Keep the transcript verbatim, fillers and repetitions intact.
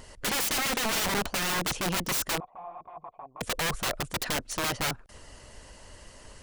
Concerning the Raven plans he had discovered, the author of the typed letter.